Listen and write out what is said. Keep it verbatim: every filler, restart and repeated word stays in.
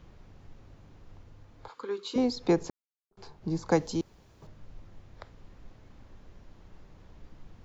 включи спецэффект дискотеку